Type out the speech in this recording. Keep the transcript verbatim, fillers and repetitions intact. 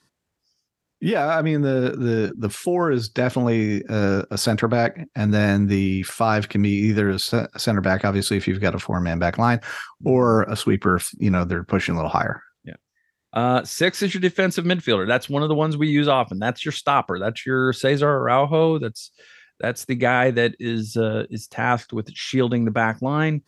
Yeah, I mean the the the four is definitely a, a center back, and then the five can be either a center back, obviously, if you've got a four man back line, or a sweeper if you know they're pushing a little higher. Yeah. Uh, six is your defensive midfielder. That's one of the ones we use often. That's your stopper. That's your Cesar Araujo. That's that's the guy that is uh, is tasked with shielding the back line.